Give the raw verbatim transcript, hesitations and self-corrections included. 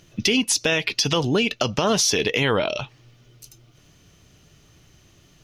dates back to the late Abbasid era.